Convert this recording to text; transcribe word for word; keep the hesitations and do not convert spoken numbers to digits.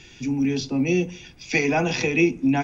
جمهوری اسلامی فعلا خیلی